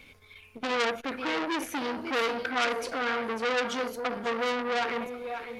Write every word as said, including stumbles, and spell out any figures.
They were frequently seen playing cards around the villages of Bavaria and